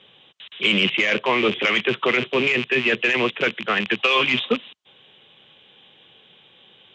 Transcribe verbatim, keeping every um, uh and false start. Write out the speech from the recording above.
iniciar con los trámites correspondientes. Ya tenemos prácticamente todo listo.